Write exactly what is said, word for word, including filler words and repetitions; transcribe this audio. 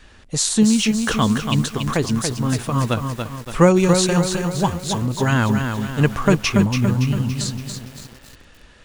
As soon as you come into the presence of my Father, throw yourself at once on the ground and approach him on your knees.